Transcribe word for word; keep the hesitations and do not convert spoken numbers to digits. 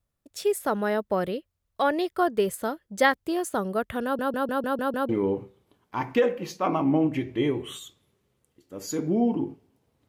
କିଛି ସମୟ ପରେ, ଅନେକ ଦେଶ ଜାତୀୟ ସଂଗଠନ Senhor, aquele que está na mão de Deus está seguro.